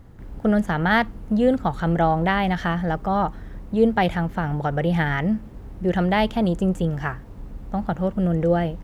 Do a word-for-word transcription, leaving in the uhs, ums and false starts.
คุณนนท์สามารถยื่นขอคำร้องได้นะคะแล้วก็ยื่นไปทางฝั่งบอร์ดบริหารบิวทำได้แค่นี้จริงๆค่ะต้องขอโทษคุณนนท์ด้วย